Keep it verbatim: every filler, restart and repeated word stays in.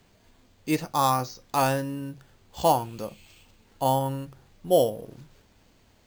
It has an hand on mouth.